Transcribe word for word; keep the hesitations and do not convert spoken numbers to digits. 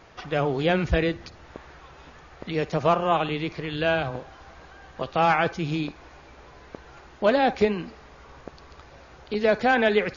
وحده ينفرد ليتفرغ لذكر الله وطاعته. ولكن إذا كان الاعتقاد